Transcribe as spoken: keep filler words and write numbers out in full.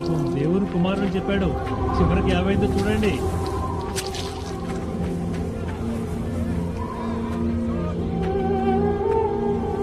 దేవుని కుమారుడు చెప్పాడు, చివరికి ఏమైందో చూడండి.